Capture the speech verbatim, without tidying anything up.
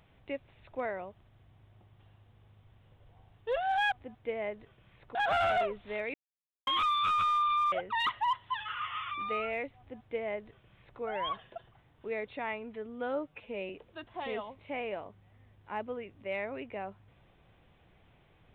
stiff squirrel. The dead squirrel is very There's the dead squirrel. We are trying to locate the tail. his tail. I believe, there we go.